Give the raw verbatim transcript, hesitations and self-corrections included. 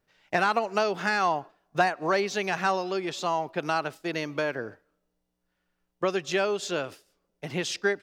And I don't know how that raising a hallelujah song could not have fit in better. Brother Joseph and his scripture